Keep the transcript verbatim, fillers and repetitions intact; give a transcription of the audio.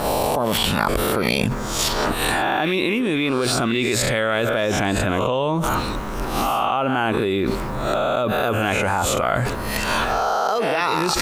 form of snap for me. I mean, any movie in which somebody gets terrorized by a giant tentacle, automatically uh, up an extra half star. Oh, yeah. It just